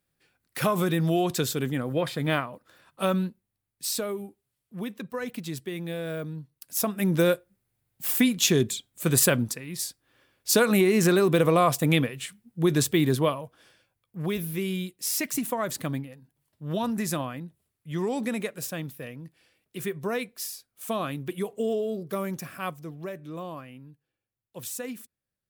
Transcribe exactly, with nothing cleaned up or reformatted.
covered in water, sort of, you know, washing out. Um, so with the breakages being um, something that featured for the seventies, certainly it is a little bit of a lasting image with the speed as well. With the sixty-fives coming in, one design, you're all going to get the same thing. If it breaks, fine, but you're all going to have the red line of safety.